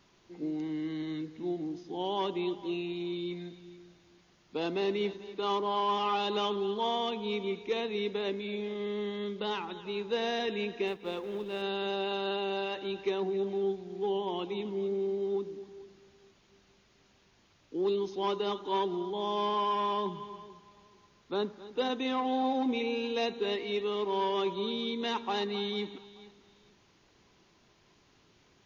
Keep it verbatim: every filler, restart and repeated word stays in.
كنتم صادقين فمن افترى على الله الكذب من بعد ذلك فأولئك هم الظالمون قل صدق الله فاتبعوا ملة إبراهيم حنيفا